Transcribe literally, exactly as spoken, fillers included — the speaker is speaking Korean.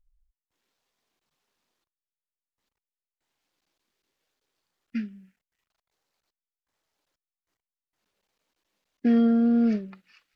음. 음.